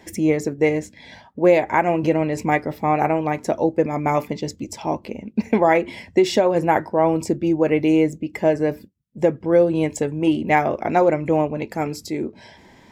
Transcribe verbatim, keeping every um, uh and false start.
years of this where I don't get on this microphone. I don't like to open my mouth and just be talking, right? This show has not grown to be what it is because of the brilliance of me. Now, I know what I'm doing when it comes to